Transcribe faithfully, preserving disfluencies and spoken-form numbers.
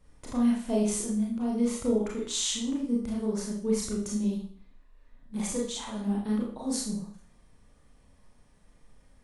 by her face, and then by this thought which surely the devils had whispered to me, Mister Challoner and Oswald.